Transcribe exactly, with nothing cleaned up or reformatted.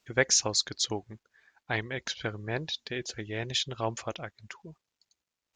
Gewächshaus gezogen, einem Experiment der italienischen Raumfahrtagentur.